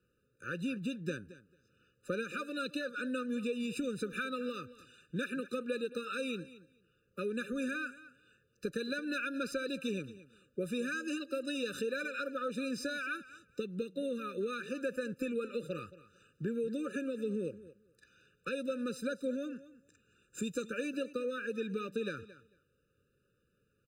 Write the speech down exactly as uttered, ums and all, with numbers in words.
عجيب جدا. فلاحظنا كيف أنهم يجيشون. سبحان الله، نحن قبل لقاءين أو نحوها تكلمنا عن مسالكهم، وفي هذه القضية خلال الأربع وعشرين ساعة طبقوها واحدة تلو الأخرى بوضوح وظهور. أيضا مسلكهم في تقعيد القواعد الباطلة